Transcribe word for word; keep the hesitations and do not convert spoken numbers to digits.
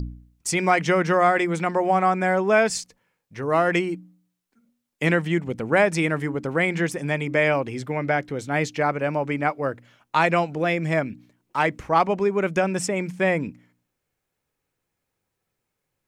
It seemed like Joe Girardi was number one on their list. Girardi interviewed with the Reds, he interviewed with the Rangers, and then he bailed. He's going back to his nice job at M L B Network. I don't blame him. I probably would have done the same thing.